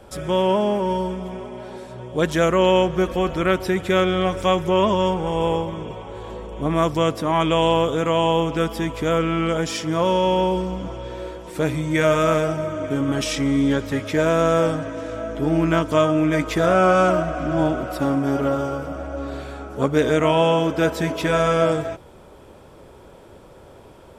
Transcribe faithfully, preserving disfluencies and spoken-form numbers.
وجرى بقدرتك القضاء ومضت على إرادتك الأشياء فهي بمشيتك دون قولك مؤتمرة وبإرادتك